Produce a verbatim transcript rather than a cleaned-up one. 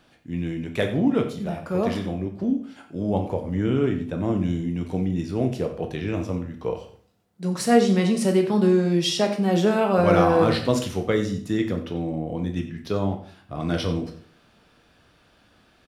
une, une cagoule qui va protéger donc le cou, ou encore mieux, évidemment, une, une combinaison qui va protéger l'ensemble du corps. Donc ça, j'imagine que ça dépend de chaque nageur. Euh... Voilà, je pense qu'il ne faut pas hésiter quand on, on est débutant en nageant.